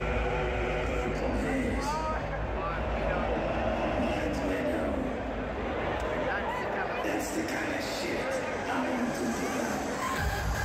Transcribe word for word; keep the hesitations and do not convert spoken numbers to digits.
That's the kind of shit I want to do.